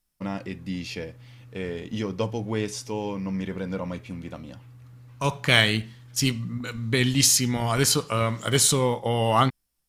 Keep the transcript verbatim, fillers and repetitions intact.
e dice eh, io dopo questo non mi riprenderò mai più in vita mia. Ok, sì, bellissimo. Adesso, uh, adesso ho anche